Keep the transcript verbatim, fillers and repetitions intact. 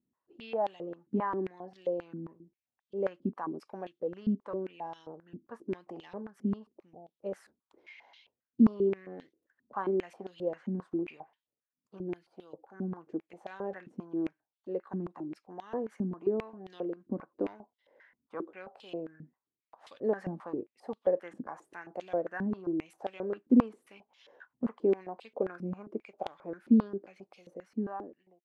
y a la limpiamos, le, le quitamos como el pelito, la pues modelamos y como eso. Y mm, cuando la cirugía se nos murió y nos dio como mucho pesar al señor, le comentamos como, ay, se murió, no le importó. Yo creo que, fue- no sé, fue súper desgastante, la verdad, y una historia muy triste, porque uno que conoce gente que trabaja en fincas y que es de ciudad,